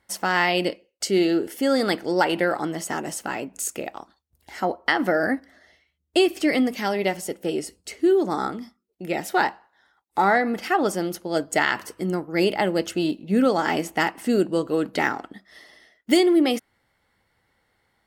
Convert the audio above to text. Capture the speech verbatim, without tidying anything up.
satisfied to feeling like lighter on the satisfied scale. However, if you're in the calorie deficit phase too long, guess what? Our metabolisms will adapt and the rate at which we utilize that food will go down. Then we may